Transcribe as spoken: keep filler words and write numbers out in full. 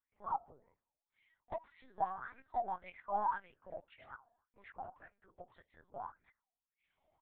Chlapuju. Obsívala, nikoho nechla a vykročila. Už koukám, to přece zvládne.